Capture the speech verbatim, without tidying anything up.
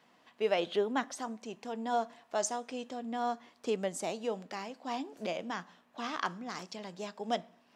Vì vậy rửa mặt xong thì toner, và sau khi toner thì mình sẽ dùng cái khoáng để mà khóa ẩm lại cho làn da của mình.